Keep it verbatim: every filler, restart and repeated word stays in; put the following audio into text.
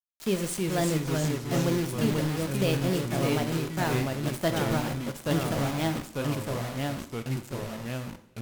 She is a splendid woman, and when you see them, you'll say any fellow might be proud of such a bride, and so I am, and so I am, and so I am.